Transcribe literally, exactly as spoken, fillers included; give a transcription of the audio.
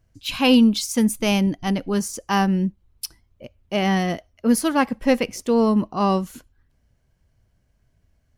changed since then, and it was um, uh, it was sort of like a perfect storm of